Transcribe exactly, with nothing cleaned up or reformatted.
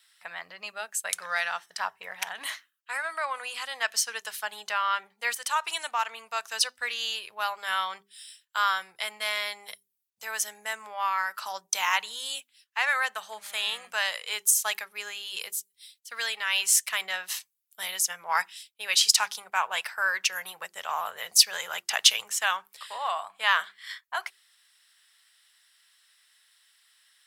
recommend any books, like, right off the top of your head? I remember when we had an episode with the Funny Dom, there's the Topping and the Bottoming book. Those are pretty well known. Um, and then there was a memoir called Daddy. I haven't read the whole thing, mm. but it's like a really, it's it's a really nice kind of, well, it is a memoir. Anyway, she's talking about like her journey with it all, and it's really like touching. So cool. Yeah. Okay.